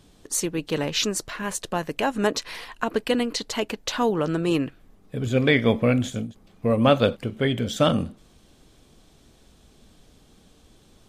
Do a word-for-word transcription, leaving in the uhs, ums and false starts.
Regulations passed by the government are beginning to take a toll on the men. It was illegal, for instance, for a mother to beat her son.